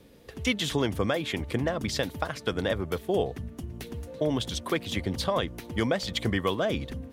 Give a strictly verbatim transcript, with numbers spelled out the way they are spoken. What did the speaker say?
Digital information can now be sent faster than ever before. Almost as quick as you can type, your message can be relayed.